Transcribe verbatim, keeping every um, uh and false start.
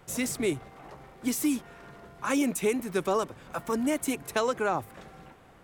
Assist me. You see, I intend to develop a phonetic telegraph